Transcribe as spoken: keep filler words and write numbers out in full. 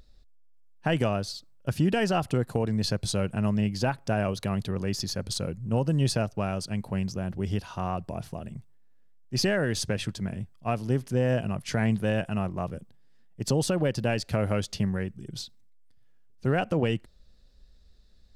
Hey guys, a few days after recording this episode and on the exact day I was going to release this episode, northern New South Wales and Queensland were hit hard by flooding. This area is special to me. I've lived there and I've trained there and I love it. It's also where today's co-host Tim Reed lives. Throughout the week,